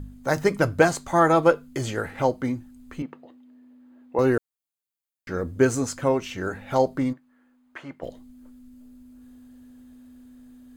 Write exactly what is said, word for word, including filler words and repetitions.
I think the best part of it is you're helping people. Whether you're, you're a business coach, you're helping people.